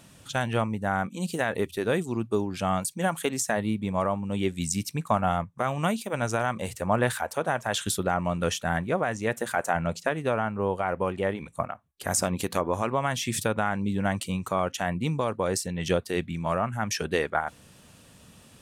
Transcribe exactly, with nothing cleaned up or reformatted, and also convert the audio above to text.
انجام میدم اینی که در ابتدای ورود به اورژانس میرم خیلی سریع بیمارامون رو یه ویزیت میکنم و اونایی که به نظرم احتمال خطا در تشخیص و درمان داشتن یا وضعیت خطرناکتری دارن رو غربالگری میکنم. کسانی که تا به حال با من شیفت دادن میدونن که این کار چندین بار باعث نجات بیماران هم شده و